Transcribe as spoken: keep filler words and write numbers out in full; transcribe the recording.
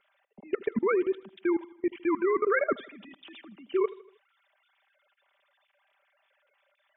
You can avoid it. It's still, it's still doing the rounds. It's just ridiculous.